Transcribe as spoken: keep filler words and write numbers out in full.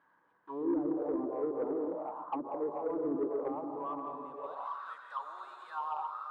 अपने